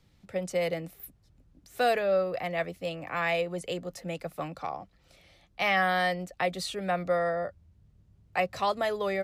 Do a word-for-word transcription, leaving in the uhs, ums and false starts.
printed and f- photo and everything, I was able to make a phone call. And I just remember I called my lawyer